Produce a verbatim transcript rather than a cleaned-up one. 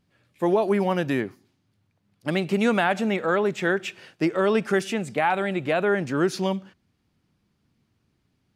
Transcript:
for what we want to do. I mean, can you imagine the early church, the early Christians gathering together in Jerusalem?